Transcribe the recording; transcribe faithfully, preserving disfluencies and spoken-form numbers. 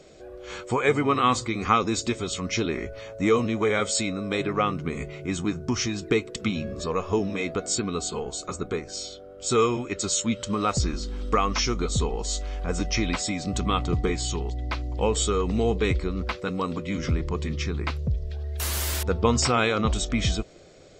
For everyone asking how this differs from chili, the only way I've seen them made around me is with Bush's baked beans or a homemade but similar sauce as the base. So it's a sweet molasses, brown sugar sauce as a chili seasoned tomato base sauce. Also more bacon than one would usually put in chili. That bonsai are not a species of